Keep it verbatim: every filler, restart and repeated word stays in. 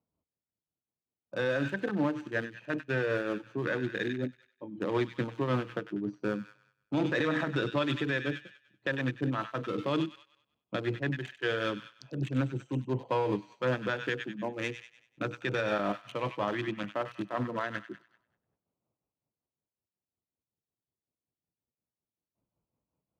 آآ أنا فاكر الممثل يعني مش حد مشهور أوي تقريبًا، أو هو يمكن مشهور أنا مش فاكره، بس المهم تقريبًا حد إيطالي كده يا باشا، بيتكلم الفيلم عن حد إيطالي ما بيحبش ما بيحبش الناس السود دول خالص، فاهم بقى شايفهم إن هُم إيه، ناس كده حشرات وعبيد وما ينفعش يتعاملوا معانا كده.